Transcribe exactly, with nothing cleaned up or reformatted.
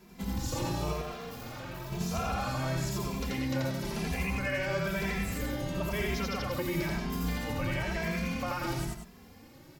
Sai sconfitta, mentre a Venezia la freccia giacobina ubriaca in paz.